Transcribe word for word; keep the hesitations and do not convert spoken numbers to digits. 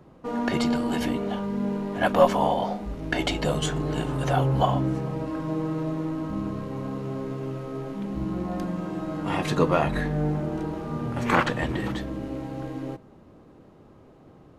Pity the living, and above all, pity those who live without love. I have to go back. I've got to end it.